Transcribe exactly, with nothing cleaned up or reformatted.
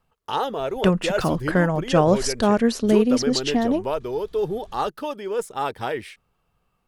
Don't you call Colonel Jolliffe's daughter's ladies, Miss Channing?